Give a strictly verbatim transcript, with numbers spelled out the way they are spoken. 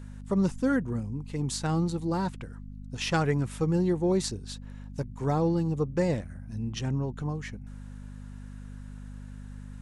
From the third room came sounds of laughter, the shouting of familiar voices, the growling of a bear, and general commotion.